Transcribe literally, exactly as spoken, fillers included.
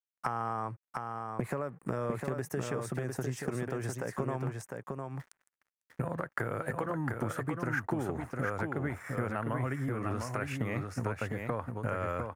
A, a Michale, Michale, chtěl byste ještě o sobě něco říct, kromě toho, že jste ekonom? Že jste ekonom? No tak no, ekonom tak, působí ekonom trošku, působí trošku, řekl bych, na mnoho lidí strašně, nebo tak jako, nebo tak jako